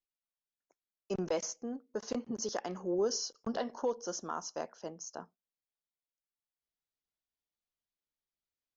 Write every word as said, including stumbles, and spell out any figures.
Im Westen befinden sich ein hohes und ein kurzes Maßwerkfenster.